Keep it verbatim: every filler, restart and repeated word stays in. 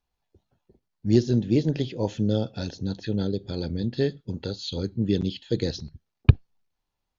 Wir sind wesentlich offener als nationale Parlamente, und das sollten wir nicht vergessen.